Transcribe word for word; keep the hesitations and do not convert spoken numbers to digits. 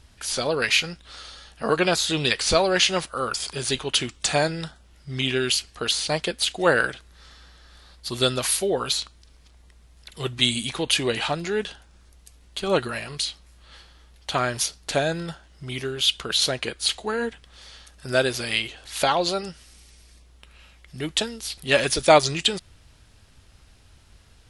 acceleration, and we're going to assume the acceleration of Earth is equal to ten meters per second squared. So then the force would be equal to one hundred kilograms times ten meters per second squared, and that is a thousand newtons. Yeah, it's a thousand newtons.